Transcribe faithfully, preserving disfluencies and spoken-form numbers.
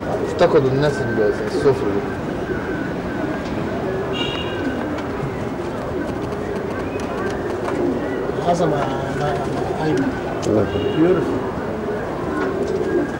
افتقدوا الناس السفر. عظمة. أيمن. Beautiful.